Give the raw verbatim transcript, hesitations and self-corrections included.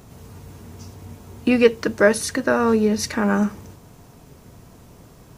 you get the brisk though, you just kind of